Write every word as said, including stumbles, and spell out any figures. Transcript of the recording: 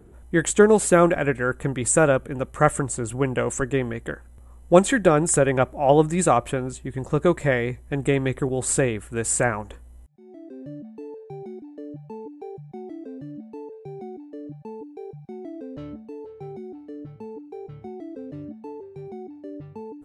Your external sound editor can be set up in the Preferences window for GameMaker. Once you're done setting up all of these options, you can click OK, and GameMaker will save this sound.